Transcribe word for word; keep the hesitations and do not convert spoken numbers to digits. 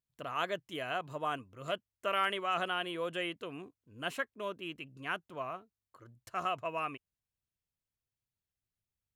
अत्र आगत्य भवान् बृहत्तराणि वाहनानि योजयितुं न शक्नोति इति ज्ञात्वा क्रुद्धः भवामि।